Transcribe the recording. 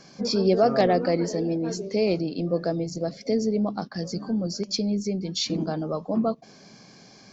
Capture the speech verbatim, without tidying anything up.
bagiye bagaragariza Minisiteri imbogamizi bafite zirimo akazi k'umuziki n'izindi nshingano bagomba kuzuza